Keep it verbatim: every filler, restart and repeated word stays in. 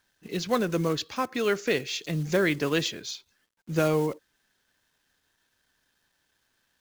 is one of the most popular fish and very delicious, though